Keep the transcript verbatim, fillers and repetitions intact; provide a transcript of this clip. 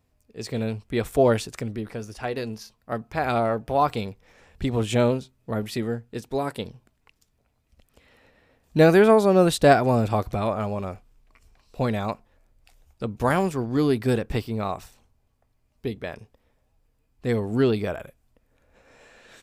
is going to be a force, it's going to be because the tight ends are, are blocking. Peoples-Jones, wide receiver, is blocking. Now, there's also another stat I want to talk about, and I want to point out. The Browns were really good at picking off Big Ben. They were really good at it.